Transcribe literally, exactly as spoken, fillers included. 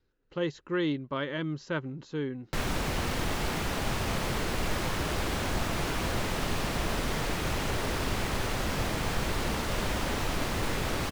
Place green by M seven soon.